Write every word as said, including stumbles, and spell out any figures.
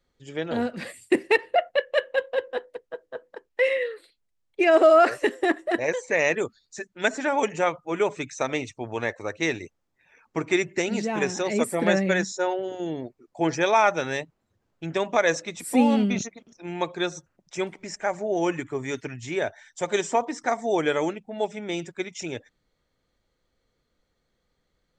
De ver, não. Ah. Que horror! É sério. Cê- mas você já, ol- já olhou fixamente pro boneco daquele? Porque ele tem Já, expressão, é só que é uma estranho. expressão congelada, né? Então parece que, tipo, um Sim. bicho que uma criança tinha um que piscava o olho, que eu vi outro dia. Só que ele só piscava o olho, era o único movimento que ele tinha.